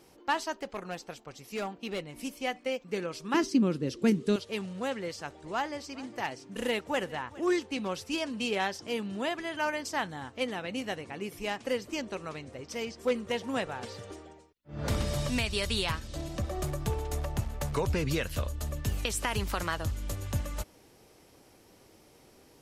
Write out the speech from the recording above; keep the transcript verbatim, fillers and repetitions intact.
Pásate por nuestra exposición y benefíciate de los máximos descuentos en muebles actuales y vintage. Recuerda, últimos cien días en Muebles La Orensana, en la Avenida de Galicia trescientos noventa y seis, Fuentes Nuevas. Mediodía. COPE Bierzo. Estar informado.